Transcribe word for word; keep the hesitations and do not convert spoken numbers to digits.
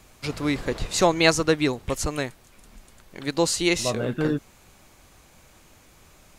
может выехать. Все, он меня задавил, пацаны. Видос есть. Ладно, это...